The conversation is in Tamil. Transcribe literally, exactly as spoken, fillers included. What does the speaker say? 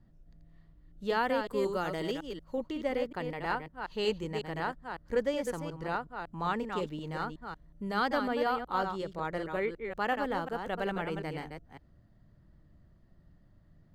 ಯಾರೇ ಕೂಗಾಡಲಿ, ಹುಟ್ಟಿದರೆ ಕನ್ನಡ, ಹೇ ದಿನಕರ, ஹிருதய சமுத்ரா, மாணிக்ய வீணா, நாதமயா ஆகிய பாடல்கள் பரவலாக பிரபலமடைந்தன.